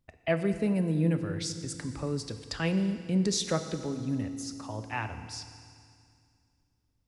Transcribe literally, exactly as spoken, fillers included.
Everything in the universe is composed of tiny, indestructible units called atoms.